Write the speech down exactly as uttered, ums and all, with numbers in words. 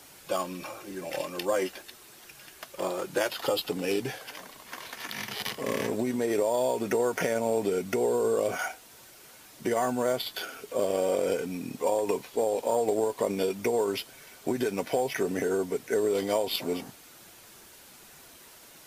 down, you know, on the right, uh, that's custom made. Uh, we made all the door panel, the door, uh, the armrest, uh, and all the all, all the work on the doors. We didn't upholster them here, but everything else was